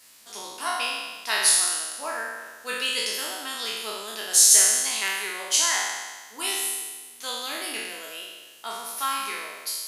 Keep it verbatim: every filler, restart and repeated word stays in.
old puppy times one and a quarter would be the developmental equivalent of a seven and a half year old child with the learning ability of a five year old.